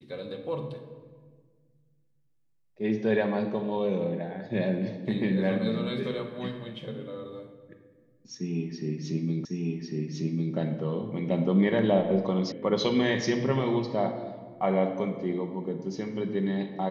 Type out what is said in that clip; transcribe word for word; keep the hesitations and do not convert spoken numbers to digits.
practicar el deporte. Qué historia más conmovedora. Sí, es, un- es una historia Realmente. muy, muy chévere, la verdad. Sí, sí, sí, me, sí, sí, sí, me encantó. Me encantó. Mira, la desconocí. Por eso me, siempre me gusta hablar contigo, porque tú siempre tienes